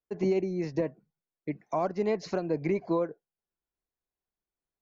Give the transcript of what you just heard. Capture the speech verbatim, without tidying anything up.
Another theory is that it originates from the Greek word